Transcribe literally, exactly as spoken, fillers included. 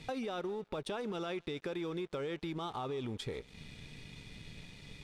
યારુ પચાઈમલાઈ ટેકરીઓની તળેટીમાં આવેલું છે.